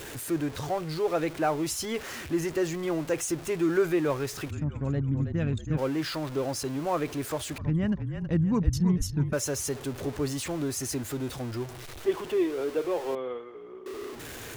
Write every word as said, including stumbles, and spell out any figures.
feu de trente jours avec la Russie. Les États-Unis ont accepté de lever leurs restrictions sur l'aide militaire et sur l'échange de renseignements avec les forces ukrainiennes. Êtes-vous optimiste face à cette proposition de cesser le feu de trente jours? Écoutez, euh, d'abord... Euh...